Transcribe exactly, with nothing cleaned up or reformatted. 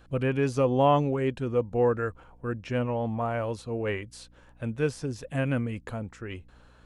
but it is a long way to the border where General Miles awaits, and this is enemy country.